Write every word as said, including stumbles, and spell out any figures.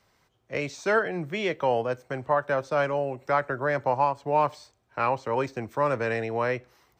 A certain vehicle that's been parked outside old Doctor Grandpa Hoff's house, or at least in front of it anyway,